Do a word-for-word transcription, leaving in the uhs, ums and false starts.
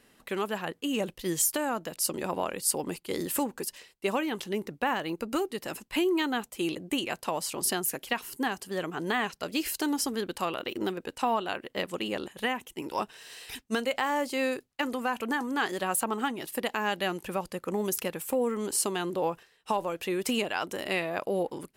På grund av det här elprisstödet som ju har varit så mycket i fokus, det har egentligen inte bäring på budgeten, för pengarna till det tas från Svenska kraftnät via de här nätavgifterna som vi betalar in när vi betalar eh, vår elräkning då. Men det är ju ändå värt att nämna i det här sammanhanget, för det är den privatekonomiska reform som ändå har varit prioriterad eh, och